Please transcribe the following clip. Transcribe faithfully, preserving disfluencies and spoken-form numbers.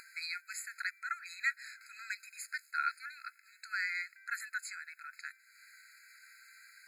Io queste tre paroline sui momenti di spettacolo appunto e presentazione dei progetti.